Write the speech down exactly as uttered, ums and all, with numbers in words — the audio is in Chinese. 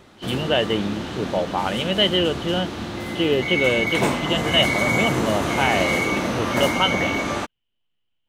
集中在这一次爆发了，因为在这个其实这个这个这个区间之内，好像没有什么太这个能够值得看的电影。